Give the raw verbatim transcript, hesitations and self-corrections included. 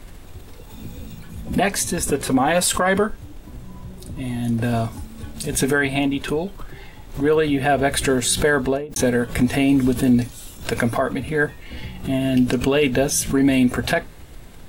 Next is the Tamiya Scriber, and uh, it's a very handy tool. Really, you have extra spare blades that are contained within the, the compartment here, and the blade does remain protect,